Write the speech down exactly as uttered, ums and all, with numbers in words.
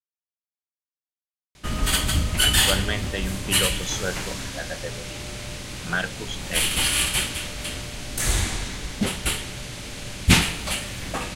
Actualmente hay un piloto sueco en la categoría, Marcus Ericsson.